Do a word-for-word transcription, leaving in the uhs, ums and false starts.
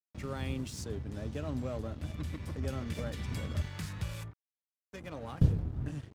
strange soup, and they get on well, don't they? They get on great together. They're gonna like it.